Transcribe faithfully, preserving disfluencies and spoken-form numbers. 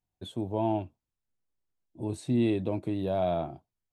Souvent aussi, donc il y a